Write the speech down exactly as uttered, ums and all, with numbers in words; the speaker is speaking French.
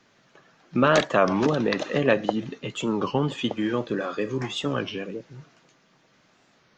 Mahatam Mohamed El Habib est une grande figure de la révolution algérienne.